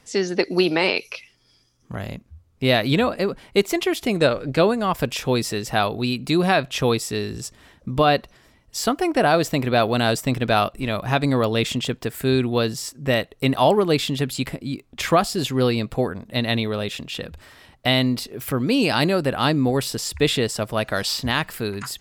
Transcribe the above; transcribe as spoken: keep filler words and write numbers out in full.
that we make. Right. Yeah. You know, it, it's interesting, though, going off of choices, how we do have choices, but something that I was thinking about when I was thinking about, you know, having a relationship to food was that in all relationships, you, you trust is really important in any relationship. And for me, I know that I'm more suspicious of like our snack foods